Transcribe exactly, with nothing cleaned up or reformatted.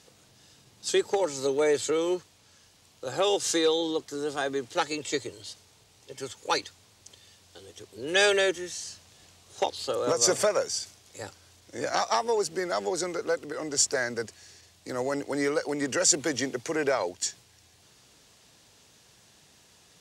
Three quarters of the way through, the whole field looked as if I'd been plucking chickens. It was white, and they took no notice whatsoever. Lots of fellas. Yeah. Yeah. I, I've always been. I've always under, let me understand that, you know, when when you let, when you dress a pigeon to put it out,